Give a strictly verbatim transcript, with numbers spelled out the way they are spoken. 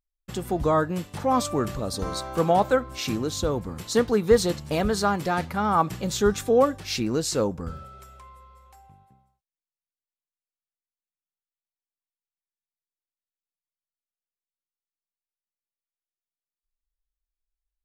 Beautiful Garden crossword puzzles from author Sheila Sober. Simply visit Amazon dot com and search for Sheila Sober.